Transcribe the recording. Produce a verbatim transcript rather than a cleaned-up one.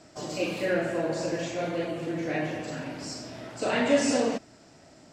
to take care of folks that are struggling through tragic times. So I'm just so